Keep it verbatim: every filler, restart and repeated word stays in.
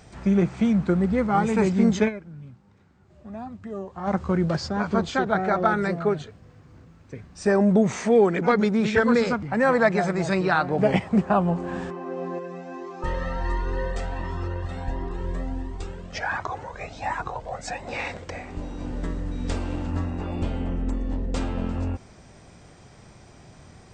stile finto medievale degli spinge... interni. Un ampio arco ribassato. La facciata a capanna in croce. Sì. Sei un buffone, no, poi mi dice a me, sapere. Andiamo a vedere la chiesa dai, di San Jacopo. Dai, andiamo. Giacomo che Jacopo non sa niente.